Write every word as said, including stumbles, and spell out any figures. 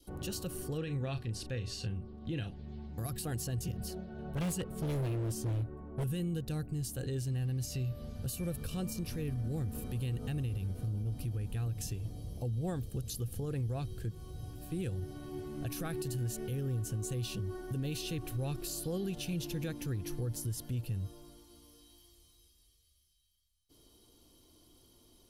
just a floating rock in space, and, you know, rocks aren't sentient. But as it flew aimlessly, within the darkness that is Animacy, a sort of concentrated warmth began emanating from the Milky Way galaxy, a warmth which the floating rock could feel. Attracted to this alien sensation, the mace-shaped rock slowly changed trajectory towards this beacon.